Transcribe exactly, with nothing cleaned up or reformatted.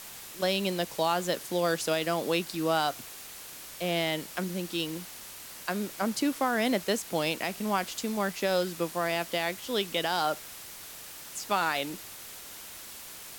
laying in the closet floor so I don't wake you up. And I'm thinking, I'm I'm too far in at this point. I can watch two more shows before I have to actually get up. It's fine.